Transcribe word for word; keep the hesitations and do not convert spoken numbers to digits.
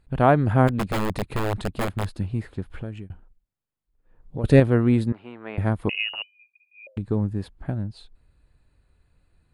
But I'm hardly going to care to give Mister Heathcliff pleasure. Whatever reason he may have for go this penance.